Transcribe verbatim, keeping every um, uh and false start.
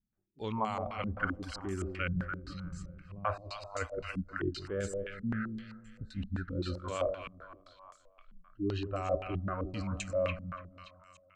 On má charakteristický hlas, charakteristický zpěv. Myslím, že to je docela důležitá poznávací značka